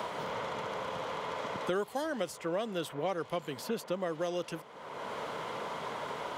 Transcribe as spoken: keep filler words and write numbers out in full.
The requirements to run this water pumping system are relative